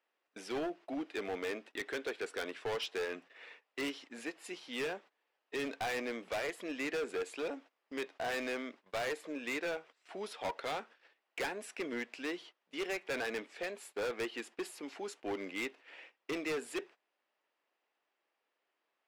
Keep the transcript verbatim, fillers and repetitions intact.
so gut im Moment, ihr könnt euch das gar nicht vorstellen. Ich sitze hier in einem weißen Ledersessel mit einem weißen Lederfußhocker, ganz gemütlich, direkt an einem Fenster, welches bis zum Fußboden geht, in der siebten